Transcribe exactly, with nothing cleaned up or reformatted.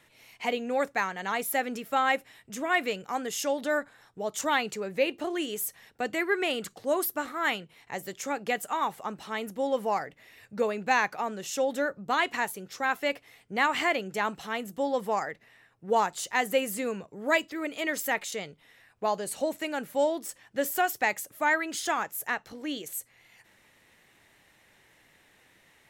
Heading northbound on I seventy-five, driving on the shoulder while trying to evade police, but they remained close behind as the truck gets off on Pines Boulevard. Going back on the shoulder, bypassing traffic, now heading down Pines Boulevard. Watch as they zoom right through an intersection. While this whole thing unfolds, the suspects firing shots at police.